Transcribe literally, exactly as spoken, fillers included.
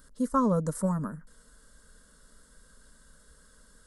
He followed the former.